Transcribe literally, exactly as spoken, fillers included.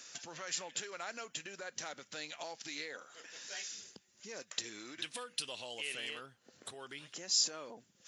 professional too, and I know to do that type of thing off the air. Thank you. Yeah, dude. Divert to the Hall of Idiot. Famer, Corby. I guess so.